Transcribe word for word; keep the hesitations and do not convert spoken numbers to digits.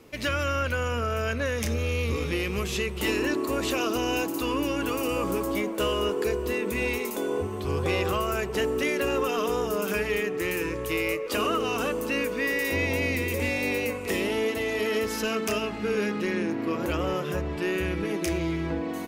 जाना नहीं हुई मुश्किल कुशा तू रूह की ताकत भी तू ही हाजत रवा है दिल की चाहत भी तेरे सबब दिल को राहत मिली।